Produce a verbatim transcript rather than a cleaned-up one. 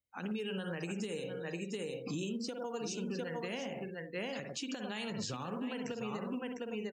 అని మీరు నన్ను అడిగితే నన్ను అడిగితే ఏం చెప్పవలసి ఉంటుందంటే ఖచ్చితంగా ఆయన జారుడు మెట్ల మీద మెట్ల మీద